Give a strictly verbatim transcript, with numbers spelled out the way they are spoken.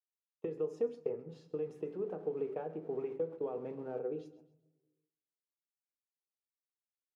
Des dels seus temps, l'institut ha publicat i publica actualment una revista.